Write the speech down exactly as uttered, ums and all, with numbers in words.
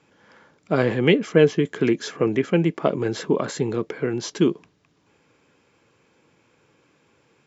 I have made friends with colleagues from different departments who are single parents too